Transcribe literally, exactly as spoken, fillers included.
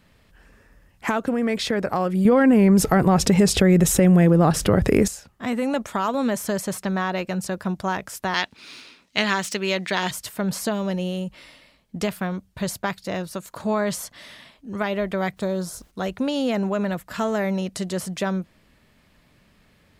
How can we make sure that all of your names aren't lost to history the same way we lost Dorothy's? I think the problem is so systematic and so complex that it has to be addressed from so many different perspectives. Of course, writer-directors like me and women of color need to just jump